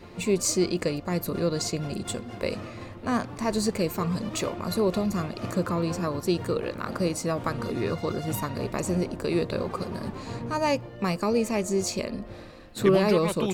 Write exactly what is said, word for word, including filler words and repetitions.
去吃一个礼拜左右的心理准备。那它就是可以放很久嘛，所以我通常一颗高丽菜我自己个人啊可以吃到半个月或者是三个礼拜甚至一个月都有可能。那在买高丽菜之前，除了要有所